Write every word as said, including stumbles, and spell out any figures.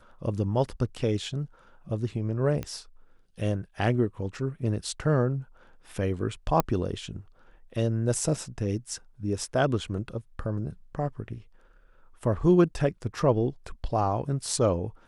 of the multiplication of the human race. And agriculture, in its turn, favors population and necessitates the establishment of permanent property. For who would take the trouble to plow and sow